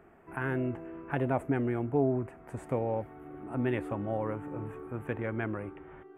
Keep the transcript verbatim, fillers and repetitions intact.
and had enough memory on board to store a minute or more of, of, of video memory.